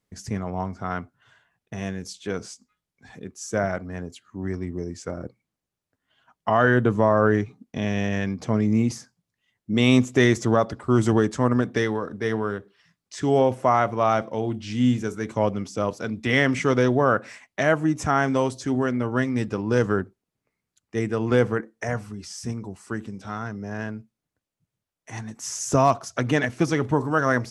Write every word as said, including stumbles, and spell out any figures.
in a long time. And it's just, it's sad, man. It's really, really sad. Ariya Daivari and Tony Nese, mainstays throughout the cruiserweight tournament. They were they were two oh five Live O Gs, as they called themselves, and damn sure they were. Every time those two were in the ring, they delivered. They delivered every single freaking time, man. And it sucks. Again, it feels like a broken record. Like I'm